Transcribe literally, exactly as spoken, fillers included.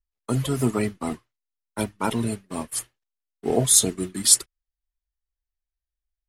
"Under the Rainbow" and "Madly in Love" were also released.